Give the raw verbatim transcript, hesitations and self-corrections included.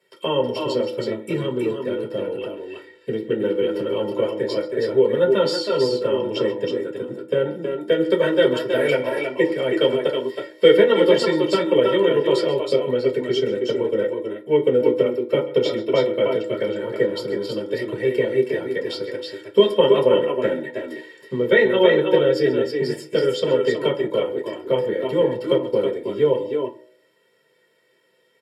aamusta saakka niin ihan minuutin aikataululla. Ja nyt mennään vielä tuonne aamu kahteen saakka. Ja huomenna taas aloitetaan aamu seitsemältä. Tämä nyt on vähän tämmöistä tämä elämä pitkä aikaa, mutta toi Fennomotorsin Takkolan Jouni lupasi auttaa, kun mä sieltä kysyin, että voiko ne, voiko ne tuota, katsoa sille paikkaa, että jos mä käyn sen hakemassa, niin sanoin, että eikö heikeä heikeä hakemassa. Tuot vaan avaimet tänne. Mä vein avaimet tänään sinne, ja sitten tarjosi saman tien kakkukahvia. Kahvia joo, mutta kakkua jotenkin joo.